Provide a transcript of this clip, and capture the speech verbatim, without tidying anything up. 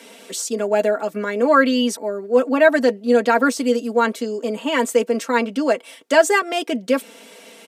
you know, whether of minorities or wh- whatever the, you know, diversity that you want to enhance, they've been trying to do it. Does that make a difference